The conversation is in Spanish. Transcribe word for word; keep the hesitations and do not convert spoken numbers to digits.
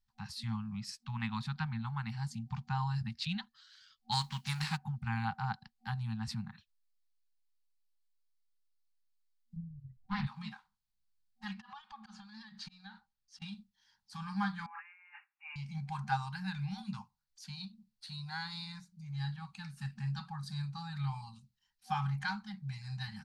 Exportación, Luis. ¿Tu negocio también lo manejas importado desde China o tú tiendes a comprar a, a nivel nacional? Bueno, mira, el tema de importaciones de China, ¿sí? Son los mayores eh, importadores del mundo, ¿sí? China es, diría yo, que el setenta por ciento de los fabricantes vienen de allá.